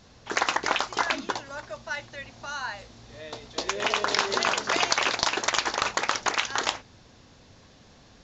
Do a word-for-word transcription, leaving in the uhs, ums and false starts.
C R U, Loco five thirty-five. Yay, Jay. Yay.